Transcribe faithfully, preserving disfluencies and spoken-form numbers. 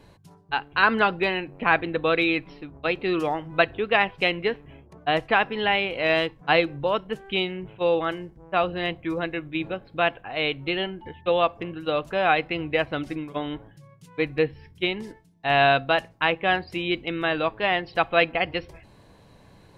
uh, I'm not gonna type in the body, it's way too long, but you guys can just uh, type in like uh, I bought the skin for one thousand two hundred V-Bucks, but it didn't show up in the locker. I think there's something wrong with the skin, uh, but I can't see it in my locker and stuff like that. Just